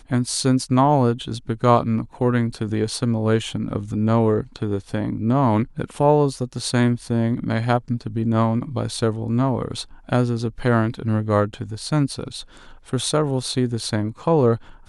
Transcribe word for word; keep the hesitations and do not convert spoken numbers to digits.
And since knowledge is begotten according to the assimilation of the knower to the thing known, it follows that the same thing may happen to be known by several knowers, as is apparent in regard to the senses. For several see the same color,